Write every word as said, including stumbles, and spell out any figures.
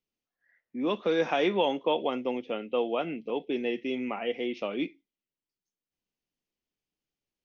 如果佢喺旺角運動場道搵唔到便利店買汽水